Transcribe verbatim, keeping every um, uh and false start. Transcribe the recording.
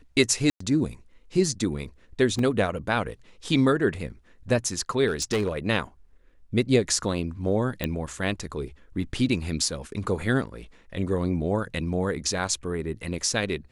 It's his doing. His doing. There's no doubt about it. He murdered him. That's as clear as daylight now." Mitya exclaimed more and more frantically, repeating himself incoherently and growing more and more exasperated and excited.